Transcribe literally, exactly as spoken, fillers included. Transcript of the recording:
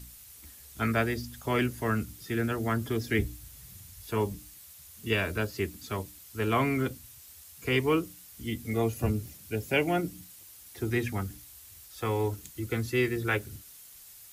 and that is coil for cylinder one, two, three. So yeah, that's it. So the long cable, it goes from the third one to this one. So you can see it is like